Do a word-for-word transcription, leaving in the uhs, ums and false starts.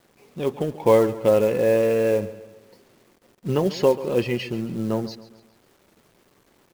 Eu concordo, cara. É... Não só a gente não